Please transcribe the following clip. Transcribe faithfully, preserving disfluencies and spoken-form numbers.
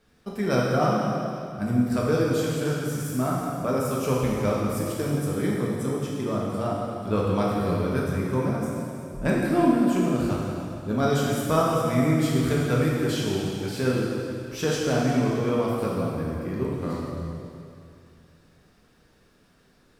אמרתי לאדם, אני מתחבר עם השם שלך לסיסמה, בא לעשות שופינג קארט, נוסיף שתי מוצרים, והמוצרות שכאילו ההנחה, אתה יודע, אוטומטית לא עובדת, זה אי-קומרס, אין כלום, אין שום הנחה. למעלה יש מספר, זמינים בשבילכם תמיד קשור, כאשר שש פעמים באותו יום אף אחד לא עובד, כאילו.